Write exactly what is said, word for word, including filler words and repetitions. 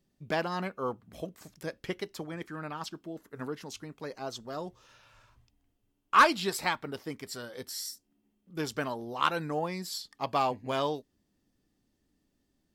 bet on it or hope to pick it to win if you're in an Oscar pool for an original screenplay as well. I just happen to think it's a, it's, there's been a lot of noise about, mm-hmm. well,